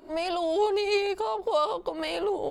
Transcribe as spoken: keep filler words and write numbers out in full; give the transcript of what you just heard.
ไม่รู้นี่ครอบครัวเขาก็ไม่รู้